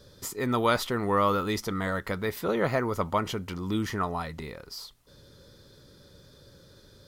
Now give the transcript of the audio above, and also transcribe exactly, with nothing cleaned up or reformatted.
in the Western world, at least America, they fill your head with a bunch of delusional ideas.